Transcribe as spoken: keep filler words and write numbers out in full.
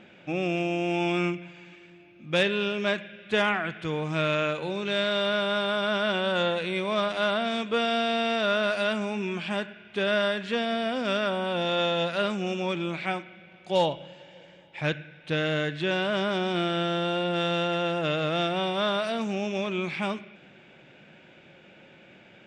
بل متعت هؤلاء وآباءهم حتى جاءهم الحق حتى جاءهم الحق